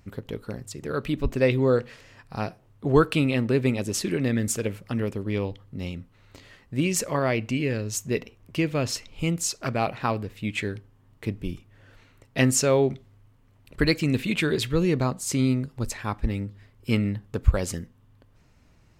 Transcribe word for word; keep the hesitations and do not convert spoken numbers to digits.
in cryptocurrency. There are people today who are uh, working and living as a pseudonym instead of under the real name. These are ideas that give us hints about how the future could be. And so predicting the future is really about seeing what's happening in the present.